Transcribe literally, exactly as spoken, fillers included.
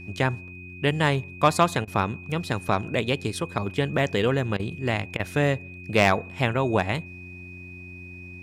phần trăm. Đến nay, có sáu sản phẩm, nhóm sản phẩm đạt giá trị xuất khẩu trên ba tỷ đô la Mỹ là cà phê, gạo, hàng rau quả,